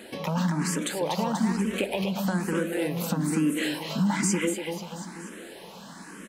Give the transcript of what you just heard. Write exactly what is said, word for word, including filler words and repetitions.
glamorous at all. I don't think you get any further removed from the massive